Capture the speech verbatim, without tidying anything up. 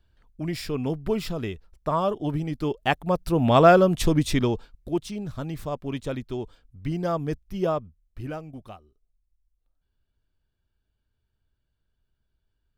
উনিশশো নব্বই সালে তাঁর অভিনীত একমাত্র মালয়ালম ছবি ছিল কোচিন হানিফা পরিচালিত বীণা মেত্তিয়া ভিলাঙ্গুকাল।